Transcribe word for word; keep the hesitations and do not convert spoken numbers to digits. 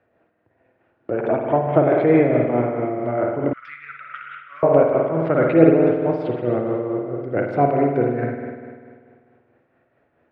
بقت أرقام فلكية ما ما كل ما تيجي اه بقت أرقام فلكية دلوقتي في مصر، ف بقت صعبة جدا يعني.